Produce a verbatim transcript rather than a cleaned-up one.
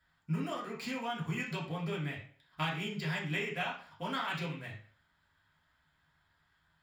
ᱱᱩᱱᱟᱹᱜ ᱨᱩᱠᱷᱤᱭᱟᱹᱣᱟᱱ ᱦᱩᱭᱩᱜ ᱫᱚ ᱵᱚᱱᱫᱚᱭ ᱢᱮ ᱟᱨ ᱤᱧ ᱡᱟᱦᱟᱸᱧ ᱞᱟᱹᱭ ᱮᱫᱟ ᱚᱱᱟ ᱟᱸᱡᱚᱢ ᱢᱮ ᱾